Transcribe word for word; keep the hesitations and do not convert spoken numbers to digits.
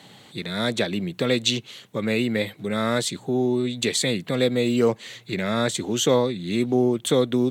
ìná jàlí mi tán lẹ́jí bọ́mẹ yìí mẹ́ bọ́nà sìkú jẹ̀sẹ̀ ìtàn lẹ́mẹ́ yọ ìná sìkú sọ yìí bó tọ́ do